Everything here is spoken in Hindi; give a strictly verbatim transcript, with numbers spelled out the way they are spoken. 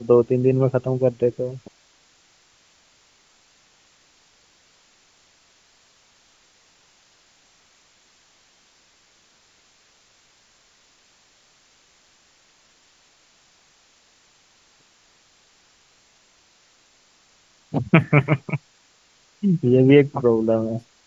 दो तीन दिन में खत्म कर देते हो। ये भी एक प्रॉब्लम है।